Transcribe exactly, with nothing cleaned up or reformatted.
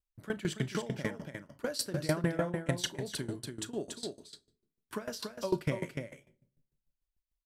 Printer's control panel. Press the down arrow and scroll to Tools. Press OK.